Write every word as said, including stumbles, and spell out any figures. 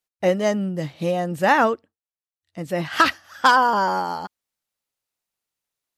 and then the hands out and say, ha ha.